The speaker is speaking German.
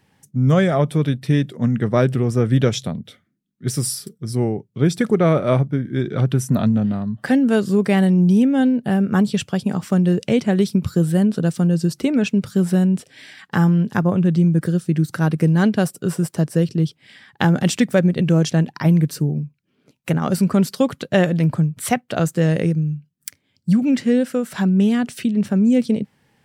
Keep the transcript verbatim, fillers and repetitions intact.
Neue Autorität und gewaltloser Widerstand. Ist es so richtig oder hat es einen anderen Namen? Können wir so gerne nehmen. Ähm, manche sprechen auch von der elterlichen Präsenz oder von der systemischen Präsenz. Ähm, aber unter dem Begriff, wie du es gerade genannt hast, ist es tatsächlich ähm, ein Stück weit mit in Deutschland eingezogen. Genau, ist ein Konstrukt, äh, ein Konzept aus der eben Jugendhilfe, vermehrt viel in Familien.